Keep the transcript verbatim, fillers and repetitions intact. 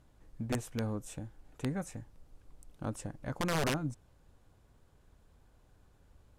Display হচ্ছে, ঠিক আছে। আচ্ছা, এখন আমরা